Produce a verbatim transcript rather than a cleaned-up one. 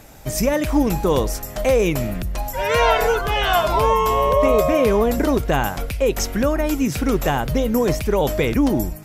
Especial juntos en Te Veo en Ruta. Explora y disfruta de nuestro Perú.